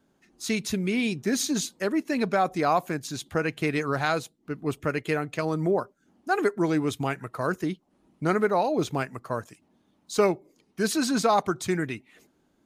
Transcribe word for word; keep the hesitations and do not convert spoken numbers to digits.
See, to me, this is everything about the offense is predicated or has was predicated on Kellen Moore. None of it really was Mike McCarthy. None of it all was Mike McCarthy. So this is his opportunity.